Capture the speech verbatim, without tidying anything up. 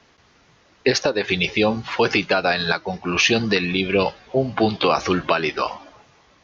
Esta definición fue citada en la conclusión del libro "Un punto azul pálido".